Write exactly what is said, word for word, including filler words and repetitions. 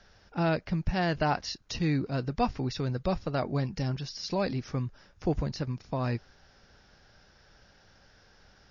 uh, compare that to uh, the buffer. We saw in the buffer that went down just slightly from four point seven five